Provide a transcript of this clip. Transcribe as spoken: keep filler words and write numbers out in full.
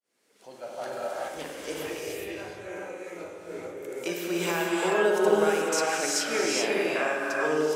If we have all of the right criteria and all of